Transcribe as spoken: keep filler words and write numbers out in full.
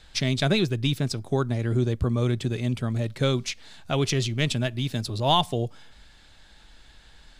change. I think it was the defensive coordinator who they promoted to the interim head coach, uh, which, as you mentioned, that defense was awful.